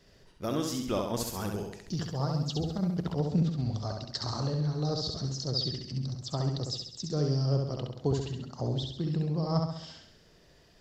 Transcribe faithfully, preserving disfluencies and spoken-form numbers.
Werner Siebler aus Freiburg. Ich war insofern betroffen vom radikalen Erlass, als dass ich in der Zeit der siebziger Jahre bei der Post in Ausbildung war.